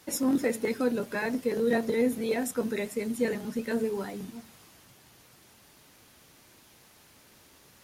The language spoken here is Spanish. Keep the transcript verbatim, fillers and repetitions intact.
Es un festejo local que dura tres días con presencia de músicas de huayno.